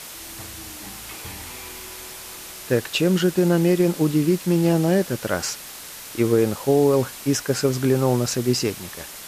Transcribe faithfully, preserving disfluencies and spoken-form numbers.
«Так чем же ты намерен удивить меня на этот раз?» И Вейн Хоуэлл искоса взглянул на собеседника.